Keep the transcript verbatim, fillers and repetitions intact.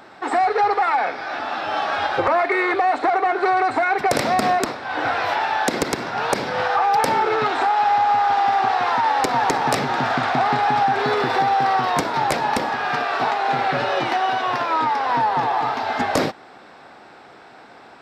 Sergerman. Bagi Master Manzur Sarkar.